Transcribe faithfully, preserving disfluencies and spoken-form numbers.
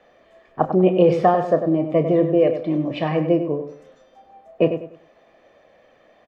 अपने एहसास, अपने तजुर्बे, अपने मुशाहिदे को एक